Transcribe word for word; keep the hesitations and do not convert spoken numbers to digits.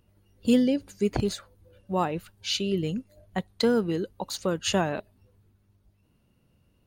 He lived with his wife Sheelin at Turville, Oxfordshire.